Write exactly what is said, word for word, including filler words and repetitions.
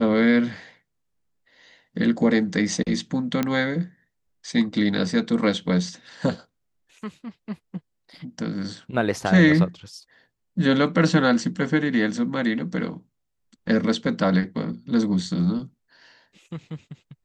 A ver, el cuarenta y seis punto nueve se inclina hacia tu respuesta. Entonces, No le saben los sí, otros. yo en lo personal sí preferiría el submarino, pero es respetable pues, los gustos, ¿no?